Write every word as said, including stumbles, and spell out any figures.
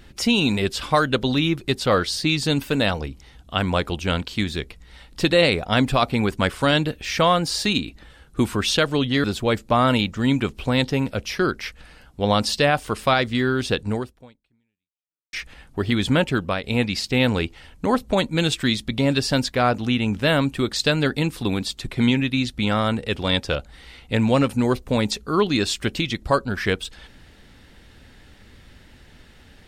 Teen, it's hard to believe it's our season finale. I'm Michael John Cusick. Today, I'm talking with my friend Sean C., who for several years, his wife Bonnie, dreamed of planting a church. While on staff for five years at North Point Community Church, where he was mentored by Andy Stanley, North Point Ministries began to sense God leading them to extend their influence to communities beyond Atlanta. In one of North Point's earliest strategic partnerships,